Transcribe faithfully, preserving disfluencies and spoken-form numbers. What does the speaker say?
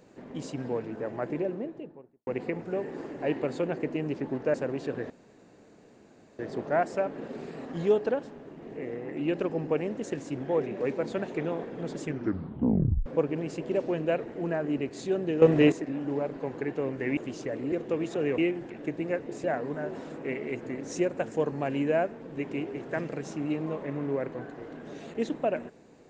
y simbólica. Materialmente, porque, por ejemplo, hay personas que tienen dificultad de servicios de, de su casa y otras, eh, y otro componente es el simbólico. Hay personas que no, no se sienten porque ni siquiera pueden dar una dirección de dónde es el lugar concreto donde vive oficial y cierto viso de que, que tenga o sea, una eh, este, cierta formalidad de que están residiendo en un lugar concreto. Eso es para